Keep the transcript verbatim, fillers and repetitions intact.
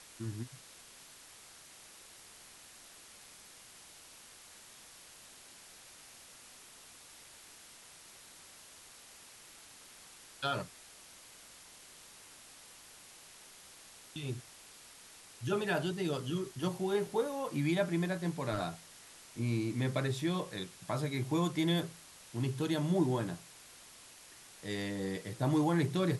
Ujú. Claro, sí. Yo, mira, yo te digo, yo, yo jugué el juego y vi la primera temporada. Y me pareció, el, pasa que el juego tiene una historia muy buena. Eh, está muy buena la historia,